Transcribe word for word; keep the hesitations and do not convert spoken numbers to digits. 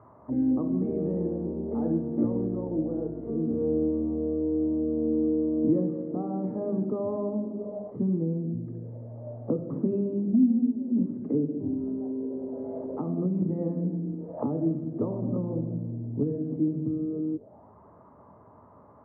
I'm leaving, I just don't know where to. Yes, I have gone to make a clean escape. I'm leaving, I just don't know where to.